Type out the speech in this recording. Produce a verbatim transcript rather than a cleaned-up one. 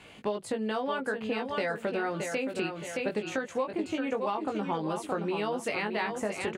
to no longer camp there for their own safety, but the church will continue to welcome the homeless for meals and access to